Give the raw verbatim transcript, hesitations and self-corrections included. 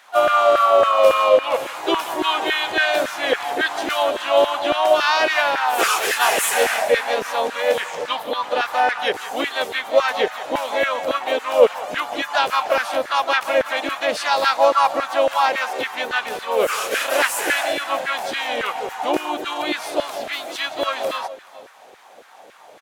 どこにdesce Jojo Arias. A intervenção dele no contra-ataque. William Bigode correu, dominou. Viu que dava pra chutar, mas preferiu deixar lá rolar pro John Arias, que finalizou. Rasteirinho no cantinho. Tudo isso aos vinte e dois do